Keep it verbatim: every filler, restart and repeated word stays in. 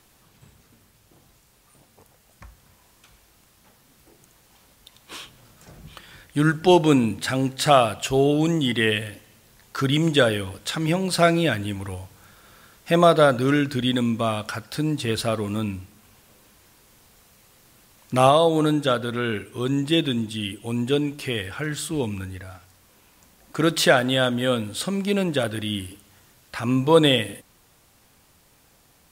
율법은 장차 좋은 일의 그림자요 참 형상이 아니므로 해마다 늘 드리는 바 같은 제사로는 나아오는 자들을 언제든지 온전케 할 수 없느니라. 그렇지 아니하면 섬기는 자들이 단번에